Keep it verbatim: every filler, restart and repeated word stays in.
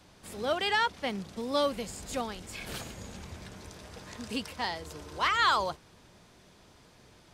Let's load it up and blow this joint. Because, wow!